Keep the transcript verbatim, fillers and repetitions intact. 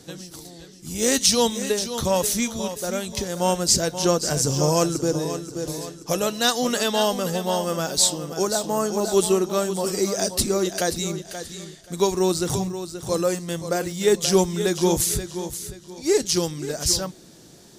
یه جمله کافی بود برای اینکه امام سجاد از حال بره. حالا نه اون امام همام معصوم، علمای ما، بزرگای ما، هیئتی های قدیم میگفت روزه خون بالای منبر یه جمله گفت، یه جمله اصلا